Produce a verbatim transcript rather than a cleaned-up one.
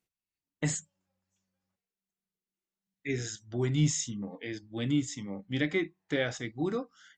Es, es buenísimo, es buenísimo. Mira que te aseguro